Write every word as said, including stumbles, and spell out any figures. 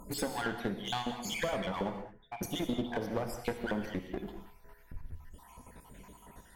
similar to young Strabo, as D has less differentiated.